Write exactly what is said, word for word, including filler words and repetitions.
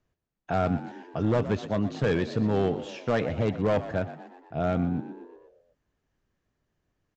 Um, I love this one too. It's a more straight ahead rocker. Um,